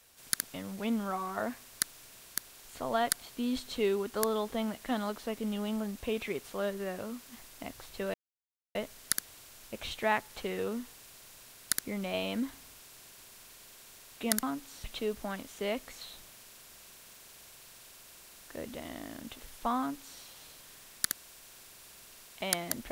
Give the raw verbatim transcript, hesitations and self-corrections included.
and WinRAR. Select these two with the little thing that kind of looks like a New England Patriots logo next to it. Extract to your name. GIMP fonts two point six. Go down to fonts and